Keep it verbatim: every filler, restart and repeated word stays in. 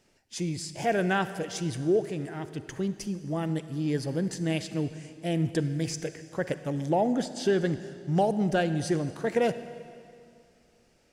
She's had enough that she's walking after twenty-one years of international and domestic cricket. The longest serving modern day New Zealand cricketer